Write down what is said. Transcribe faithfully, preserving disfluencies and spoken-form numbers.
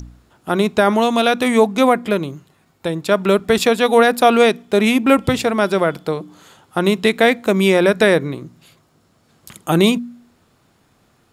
आणि त्यामुळं मला ते योग्य वाटलं नाही. त्यांच्या ब्लड प्रेशरच्या गोळ्या चालू आहेत तरीही ब्लड प्रेशर माझं वाढतं आणि ते काही कमी यायला तयार नाही. आणि